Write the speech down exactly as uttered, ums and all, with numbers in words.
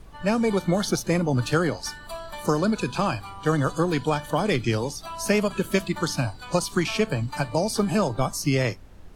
Now made with more sustainable materials. For a limited time, during our early Black Friday deals, save up to fifty percent, plus free shipping at balsam hill dot c a.